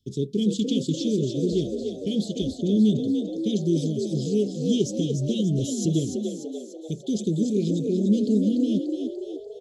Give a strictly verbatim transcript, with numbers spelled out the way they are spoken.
Вот прямо сейчас, еще раз, друзья, прямо сейчас, по моменту, каждый из вас уже есть как данность себя, как то, что выражено по моменту в момент.